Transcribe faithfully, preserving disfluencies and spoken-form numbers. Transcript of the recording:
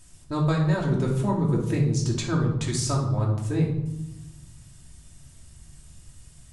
Now by matter the form of a thing is determined to some one thing.